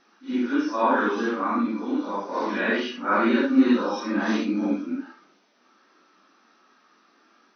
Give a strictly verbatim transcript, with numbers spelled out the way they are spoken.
Die fünf Baulose waren im Grundaufbau gleich, variierten jedoch in einigen Punkten.